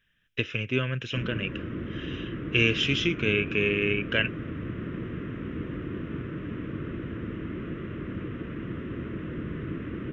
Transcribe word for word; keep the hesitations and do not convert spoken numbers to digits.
Definitivamente son canicas. Eh, sí, sí, que, que can-